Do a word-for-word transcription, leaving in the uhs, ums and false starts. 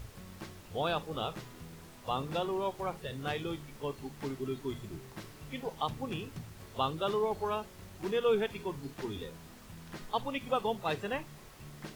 মই আপোনাক বাংগালোৰৰ পৰা চেন্নাইলৈ টিকট বুক কৰিবলৈ কৈছিলো, কিন্তু আপুনি বাংগালোৰৰ পৰা পুনেলৈহে টিকট বুক কৰিলে। আপুনি কিবা গম পাইছেনে?